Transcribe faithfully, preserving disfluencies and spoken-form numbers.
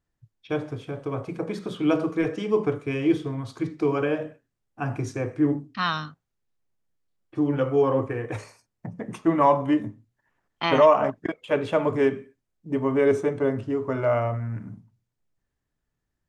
Certo, certo, ma ti capisco sul lato creativo perché io sono uno scrittore, anche se è più, Ah, più un lavoro che, che un hobby, eh, però anche- cioè, diciamo che devo avere sempre anch'io quella, mh,